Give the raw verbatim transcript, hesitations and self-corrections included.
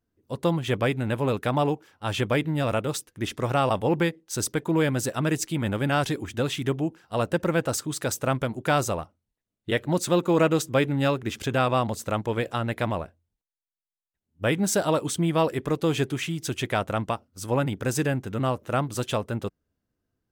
O tom, že Biden nevolil Kamalu a že Biden měl radost, když prohrála volby, se spekuluje mezi americkými novináři už delší dobu, ale teprve ta schůzka s Trumpem ukázala, jak moc velkou radost Biden měl, když předává moc Trumpovi a ne Kamale. Biden se ale usmíval i proto, že tuší, co čeká Trumpa. Zvolený prezident Donald Trump začal tento